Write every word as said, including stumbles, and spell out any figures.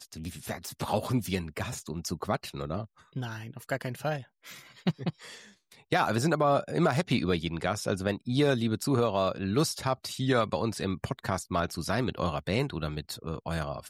Jetzt brauchen wir einen Gast, um zu quatschen, oder? Nein, auf gar keinen Fall. Ja, wir sind aber immer happy über jeden Gast. Also wenn ihr, liebe Zuhörer, Lust habt, hier bei uns im Podcast mal zu sein mit eurer Band oder mit äh, eurer